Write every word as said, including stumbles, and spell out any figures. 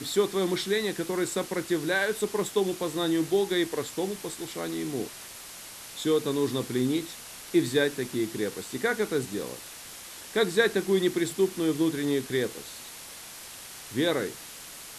все твое мышление, которые сопротивляются простому познанию Бога и простому послушанию Ему. Все это нужно пленить и взять такие крепости. Как это сделать? Как взять такую неприступную внутреннюю крепость? Верой.